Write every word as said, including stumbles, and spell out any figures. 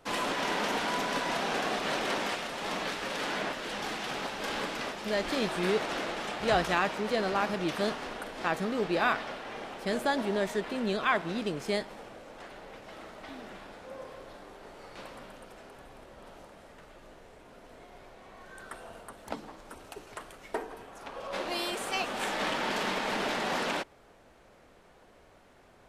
现在这一局，李晓霞逐渐的拉开比分，打成六比二。前三局呢是丁宁二比一领先。